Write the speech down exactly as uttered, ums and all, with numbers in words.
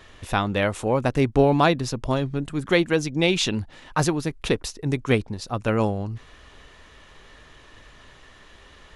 I found, therefore, that they bore my disappointment with great resignation, as it was eclipsed in the greatness of their own.